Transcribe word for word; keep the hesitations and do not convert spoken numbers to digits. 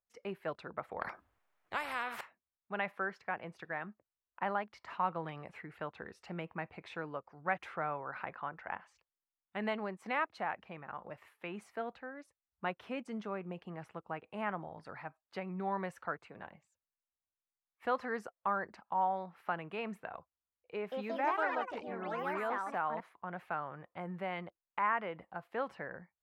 a filter before. I have. When I first got Instagram, I liked toggling through filters to make my picture look retro or high contrast. And then when Snapchat came out with face filters, my kids enjoyed making us look like animals or have ginormous cartoon eyes. Filters aren't all fun and games, though. If, if you've ever looked at your real self on a phone and then added a filter